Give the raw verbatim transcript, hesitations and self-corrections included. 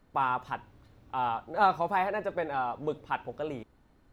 ปลาผัดอ่าขออภัยน่าจะเป็นหมึกผัดผงกะหรี่